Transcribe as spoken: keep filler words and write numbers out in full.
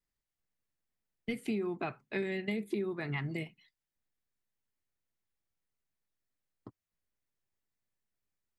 ได้ฟิลแบบเออได้ฟิลแบบนั้นเลย